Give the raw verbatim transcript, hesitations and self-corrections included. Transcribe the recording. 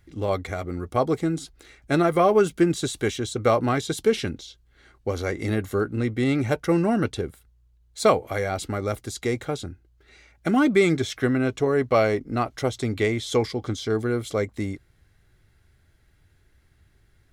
Log Cabin Republicans, and I've always been suspicious about my suspicions. Was I inadvertently being heteronormative? So I asked my leftist gay cousin, am I being discriminatory by not trusting gay social conservatives like the